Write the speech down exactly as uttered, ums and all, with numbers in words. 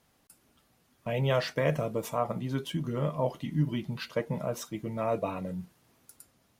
Ein Jahr später befahren diese Züge auch die übrigen Strecken als Regionalbahnen.